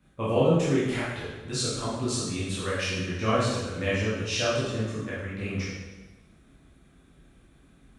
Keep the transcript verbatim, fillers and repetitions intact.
A voluntary captive, this accomplice of the insurrection rejoiced at the measure that sheltered him from every danger.